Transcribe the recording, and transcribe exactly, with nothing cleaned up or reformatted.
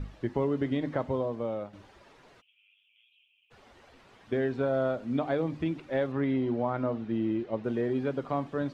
Before we begin, a couple of uh, there's a no. I don't think every one of the of the ladies at the conference